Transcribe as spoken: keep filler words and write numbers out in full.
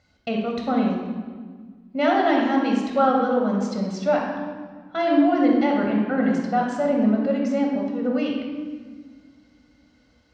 April twentieth. Now that I have these twelve little ones to instruct, I am more than ever in earnest about setting them a good example through the week.